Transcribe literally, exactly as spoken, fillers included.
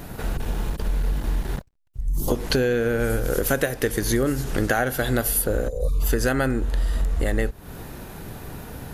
كنت آه، فاتح التلفزيون. انت عارف احنا في في زمن، يعني